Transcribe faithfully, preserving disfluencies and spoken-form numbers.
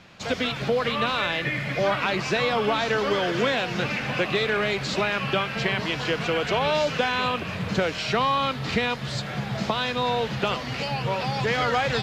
To beat forty-nine, or Isaiah Rider will win the Gatorade Slam Dunk Championship. So it's all down to Shawn Kemp's final dunk. Well, J R Rider